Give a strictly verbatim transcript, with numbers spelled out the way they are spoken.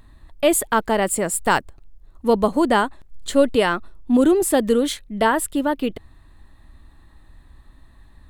S आकाराचे असतात व बहुधा छोट्या मुरुमसदृश डास किंवा कीटकांपासून